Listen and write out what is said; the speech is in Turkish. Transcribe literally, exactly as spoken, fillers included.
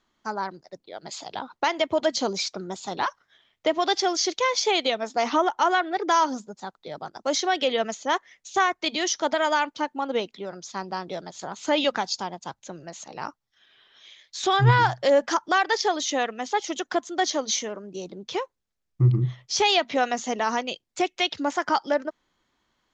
alarmları diyor mesela. Ben depoda çalıştım mesela. Depoda çalışırken şey diyor mesela, "Hal- alarmları daha hızlı tak" diyor bana. Başıma geliyor mesela, saatte diyor şu kadar alarm takmanı bekliyorum senden diyor mesela. Sayıyor kaç tane taktım mesela. Hı Sonra hı. e, katlarda çalışıyorum mesela, çocuk katında çalışıyorum diyelim ki. Hı hı. Şey yapıyor mesela, hani tek tek masa katlarını